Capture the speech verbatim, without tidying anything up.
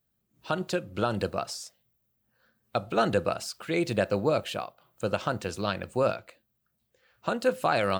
Hunter Blunderbuss. A blunderbuss created at the workshop for the hunter's line of work. Hunter firearms